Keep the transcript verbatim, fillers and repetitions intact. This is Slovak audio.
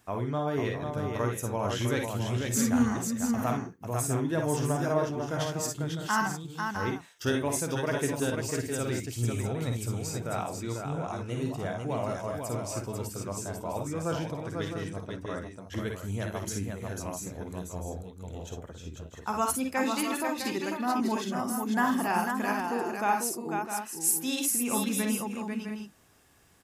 Zaujímavé je, ten projekt sa volá Živé knižnička a tam vlastne ľudia môžu nahrávať ukážky z knižničky, čo je vlastne dobré, keď ste chceli knihu, nechceli musieť teda audioknihu a neviete akú, ale chceli si to dostať vlastne ako audiozažitok, tak viete ísť na ten projekt Živé knihy a tam si nechať vlastne od niekoho niečo prečítať. A vlastne každý, kto tam príde, tak má možnosť nahrať krátku ukázku z tých svých obľúbených